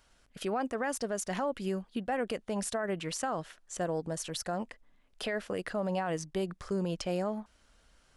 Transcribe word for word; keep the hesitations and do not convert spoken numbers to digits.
"If you want the rest of us to help you, you'd better get things started yourself," said old Mister Skunk, carefully combing out his big plumey tail.